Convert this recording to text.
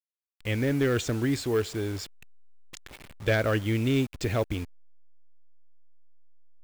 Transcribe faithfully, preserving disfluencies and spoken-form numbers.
And then there are some resources that are unique to helping.